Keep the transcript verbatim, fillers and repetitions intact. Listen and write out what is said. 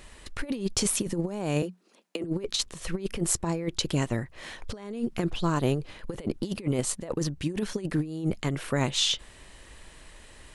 It's pretty to see the way in which the three conspired together, planning and plotting with an eagerness that was beautifully green and fresh.